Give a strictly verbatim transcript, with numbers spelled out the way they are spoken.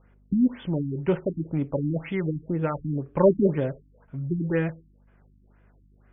Písmo je dostatečný pro naši velký záchranu, protože v době